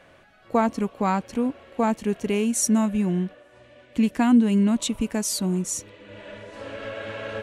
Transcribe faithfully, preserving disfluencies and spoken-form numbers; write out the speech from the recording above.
quatro quatro quatro três nove um, clicando em Notificações.